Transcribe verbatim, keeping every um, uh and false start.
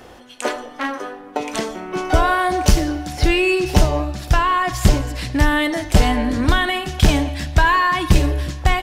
One, two, three, four, five, six, nine, or ten.